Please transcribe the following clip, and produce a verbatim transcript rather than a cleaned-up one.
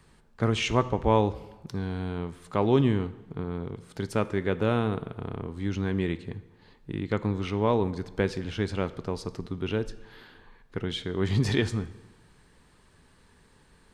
Короче, чувак попал э, в колонию э, в тридцатые годы э, в Южной Америке. И как он выживал, он где-то пять или шесть раз пытался оттуда убежать. Короче, очень интересно.